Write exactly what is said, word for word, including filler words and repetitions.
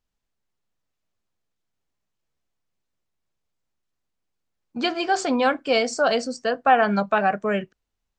Yo digo, señor, que eso es usted para no pagar por el...